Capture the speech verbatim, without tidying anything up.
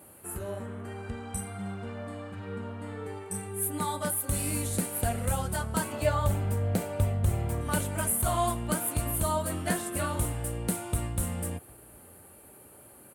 сон. Снова слышится родоподъем, марш-бросок под свинцовым дождем.